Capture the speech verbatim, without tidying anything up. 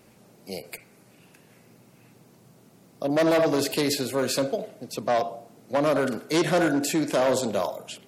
Incorporated. On one level, this case is very simple. It's about eight hundred two thousand dollars.